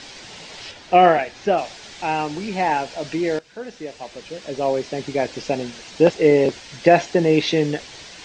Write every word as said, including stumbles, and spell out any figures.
All right, so um, we have a beer courtesy of Publisher. As always, thank you guys for sending this. This is Destination